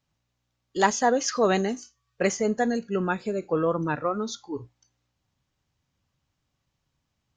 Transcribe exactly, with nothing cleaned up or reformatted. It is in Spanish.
Las aves jóvenes presentan el plumaje de color marrón oscuro.